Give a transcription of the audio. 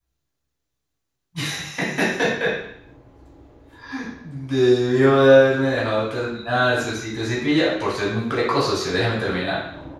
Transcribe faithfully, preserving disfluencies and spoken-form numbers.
Debió de haberme dejado terminar, Diosito. Sí pilla, por ser muy precoz, socio, déjeme terminar.